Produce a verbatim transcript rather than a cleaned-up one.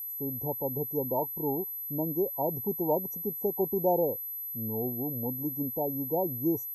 ಸಿದ್ಧ ಪದ್ಧತಿಯ ಡಾಕ್ಟ್ರು ನನಗೆ ಅದ್ಭುತವಾಗಿ ಚಿಕಿತ್ಸೆ ಕೊಟ್ಟಿದ್ದಾರೆ. ನೋವು ಮೊದಲಿಗಿಂತ ಈಗ ಎಷ್ಟು